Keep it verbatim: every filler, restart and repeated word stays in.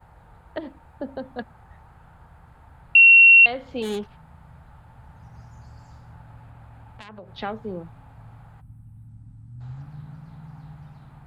É sim. Tá bom, tchauzinho.